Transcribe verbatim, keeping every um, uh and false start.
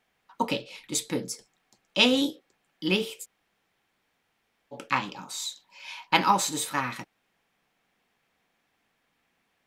Oké, okay, dus punt E ligt op y-as. En als ze dus vragen